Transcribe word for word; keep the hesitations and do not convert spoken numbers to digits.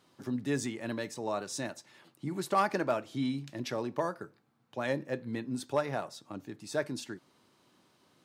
from Dizzy, and it makes a lot of sense. He was talking about he and Charlie Parker playing at Minton's Playhouse on fifty-second Street.